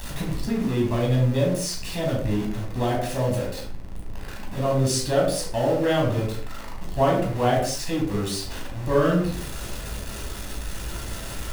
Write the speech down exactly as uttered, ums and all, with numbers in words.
completely by an immense canopy of black velvet, and on the steps all round it white wax tapers burned